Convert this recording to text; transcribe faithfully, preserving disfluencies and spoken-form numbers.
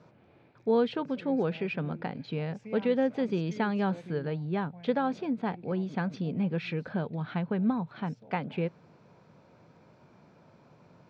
我说不出我是什么感觉，我觉得自己像要死了一样。直到现在，我一想起那个时刻，我还会冒汗，感觉